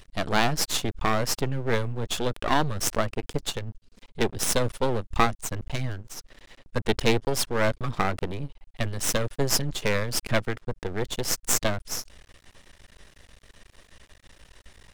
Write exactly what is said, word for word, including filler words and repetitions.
At last she paused in a room which looked almost like a kitchen, it was so full of pots and pans. But the tables were of mahogany, and the sofas and chairs covered with the richest stuffs.